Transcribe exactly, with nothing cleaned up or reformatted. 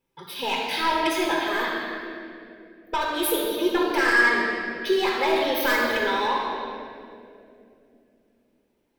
แขกเข้าไม่ใช่เหรอคะตอนนี้สิ่งที่พี่ต้องการพี่อยากได้รีฟันกับน้อง